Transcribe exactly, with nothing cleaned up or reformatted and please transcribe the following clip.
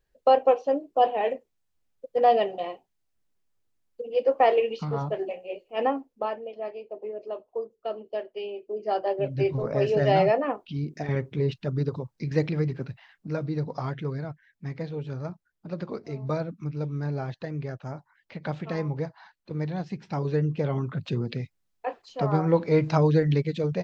पर पर्सन पर हेड कितना करना है, तो ये तो पहले डिस्कस हाँ कर लेंगे, है ना। बाद में जाके कभी मतलब कोई कम कर दे कोई ज्यादा कर दे देखो तो वही हो ऐसा है ना जाएगा ना। कि एटलीस्ट अभी देखो एग्जैक्टली वही दिक्कत है। मतलब अभी देखो आठ लोग है ना, मैं क्या सोच रहा था, मतलब देखो एक हाँ बार मतलब मैं लास्ट टाइम गया था, खैर काफी टाइम हाँ। हो गया, तो मेरे ना सिक्स थाउजेंड के अराउंड खर्चे हुए थे। तो अच्छा। अभी हम लोग एट थाउजेंड लेके चलते,